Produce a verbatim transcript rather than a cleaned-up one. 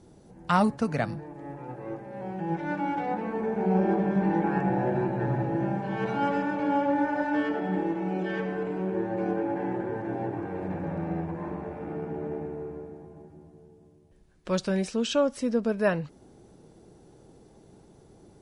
Autogram. Poštovani slušalci, dobar dan.